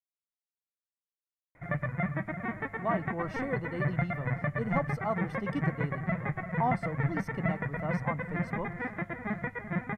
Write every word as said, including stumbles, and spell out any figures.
Like or share the Daily Devo. It helps others to get the Daily Devo. Also, please connect with us on Facebook.